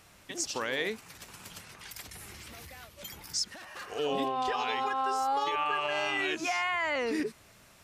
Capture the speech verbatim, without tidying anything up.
Spray. Oh, he killed him with the smoke grenade! Yes!